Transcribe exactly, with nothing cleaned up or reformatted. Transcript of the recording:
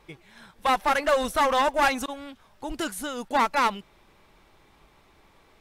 Và pha đánh đầu sau đó của Anh Dũng cũng thực sự quả cảm.